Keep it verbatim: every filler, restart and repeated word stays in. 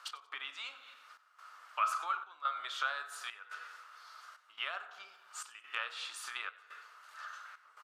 Что впереди? Поскольку нам мешает свет. Яркий, слепящий свет.